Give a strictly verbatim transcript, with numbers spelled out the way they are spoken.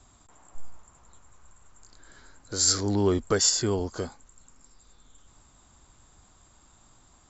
злой поселка